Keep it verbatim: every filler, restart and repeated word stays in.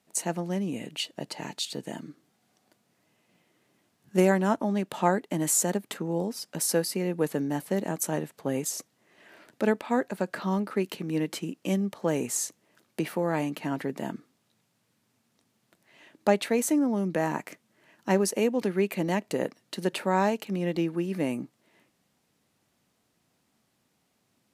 have a lineage attached to them. They are not only part in a set of tools associated with a method outside of place, but are part of a concrete community in place before I encountered them. By tracing the loom back, I was able to reconnect it to the tri-community weaving